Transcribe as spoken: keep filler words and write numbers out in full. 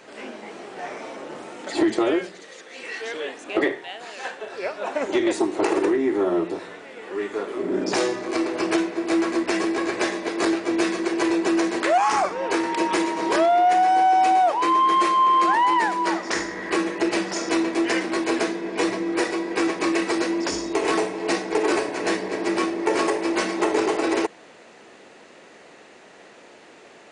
Should we try this? Okay. Give me some fucking reverb. Reverb.